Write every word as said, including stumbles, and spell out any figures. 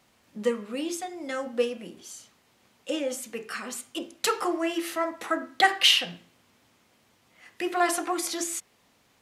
The reason no babies is because it took away from production. People are supposed to